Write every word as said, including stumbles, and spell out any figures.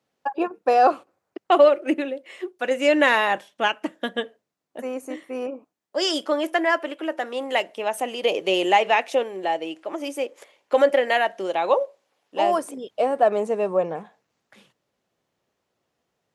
Está bien feo. Horrible, parecía una rata. Sí, sí, sí. Oye, y con esta nueva película también, la que va a salir, eh, de live action, la de, ¿cómo se dice? ¿Cómo entrenar a tu dragón? La Uh, sí, esa también se ve buena.